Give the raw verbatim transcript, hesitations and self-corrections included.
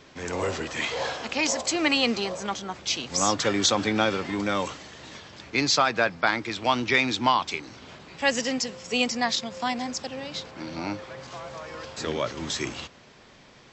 They know everything. A case of too many Indians and not enough chiefs. Well, I'll tell you something neither of you know. Inside that bank is one James Martin. President of the International Finance Federation? Mm-hmm. So what? Who's he?